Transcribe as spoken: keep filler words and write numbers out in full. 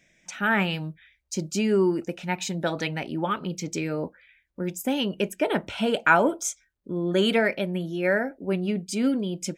time to do the connection building that you want me to do, we're saying it's going to pay out later in the year when you do need to